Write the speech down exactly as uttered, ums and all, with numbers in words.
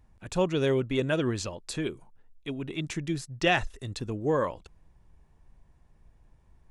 I told her there would be another result, too. It would introduce death into the world.